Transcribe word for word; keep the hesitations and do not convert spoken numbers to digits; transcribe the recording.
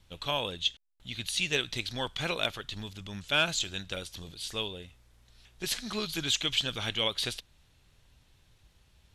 no college, you could see that it takes more pedal effort to move the boom faster than it does to move it slowly. This concludes the description of the hydraulic system.